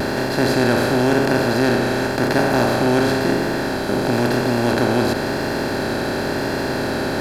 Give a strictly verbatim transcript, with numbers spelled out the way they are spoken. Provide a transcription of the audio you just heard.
sem ser a flor, para fazer, porque há flores que, como, como acabou de